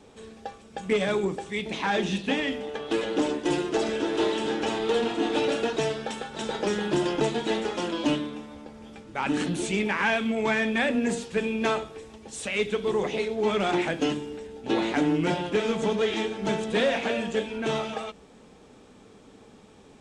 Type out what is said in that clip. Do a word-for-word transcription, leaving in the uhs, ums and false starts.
بها وفيت حاجتي بعد خمسين عام وانا نستنى سعيت بروحي وراحت محمد الفضيل مفتاح الجنة.